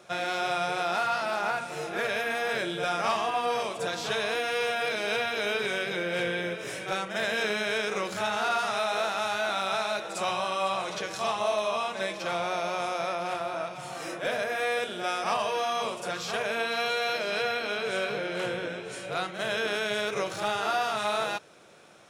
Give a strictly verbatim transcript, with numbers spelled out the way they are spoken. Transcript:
در آتش غم رخت تا که خانه کرد در آتش غم رخت